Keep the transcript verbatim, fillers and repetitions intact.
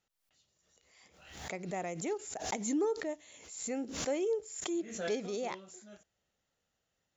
когда родился одиноко синтоиский певец